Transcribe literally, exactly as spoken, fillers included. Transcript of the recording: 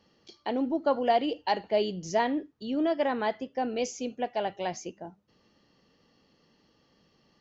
en un vocabulari arcaïtzant i una gramàtica més simple que la clàssica.